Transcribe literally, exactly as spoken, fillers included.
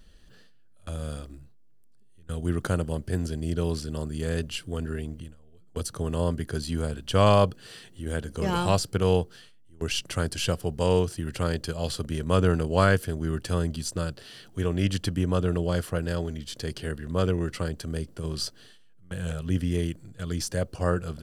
um, you know, we were kind of on pins and needles and on the edge, wondering, you know, what's going on, because you had a job, you had to go yeah. to the hospital, you were sh- trying to shuffle both, you were trying to also be a mother and a wife, and we were telling you it's not, we don't need you to be a mother and a wife right now, we need you to take care of your mother. We were trying to make those, uh, alleviate at least that part of